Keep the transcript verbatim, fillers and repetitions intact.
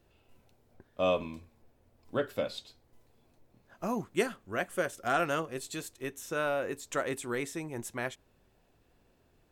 Um, Wreckfest. Oh yeah, Wreckfest. I don't know. It's just it's uh it's it's racing and smash.